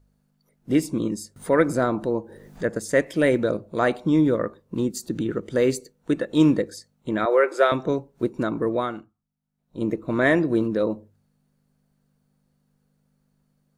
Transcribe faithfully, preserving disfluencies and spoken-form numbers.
This means, for example, that a set label like New York needs to be replaced with an index, in our example with number one. In the command window,